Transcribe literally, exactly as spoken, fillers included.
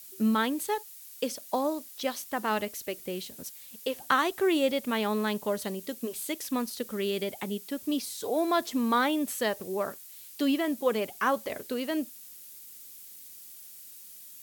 mindset is all just about expectations. If I created my online course and it took me six months to create it, and it took me so much mindset work to even put it out there, to even